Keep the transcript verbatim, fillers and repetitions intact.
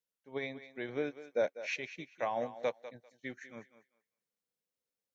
Twain reveals the shaky grounds of institutional